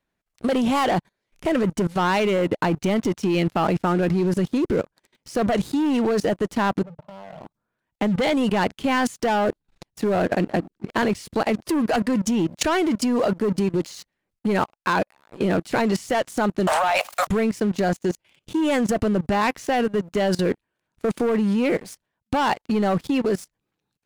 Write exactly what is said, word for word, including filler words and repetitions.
But he had a kind of a divided identity until he found out he was a Hebrew. So, but he was at the top of the pile. And then he got cast out through a, a, a unexplained, through a good deed, trying to do a good deed, which, you know, uh, you know, trying to set something right, bring some justice. He ends up on the backside of the desert for forty years. But, you know, he was,